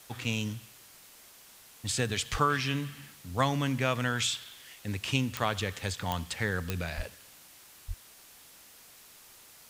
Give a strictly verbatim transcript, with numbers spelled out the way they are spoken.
king. Instead, there's Persian, Roman governors, and the King Project has gone terribly bad.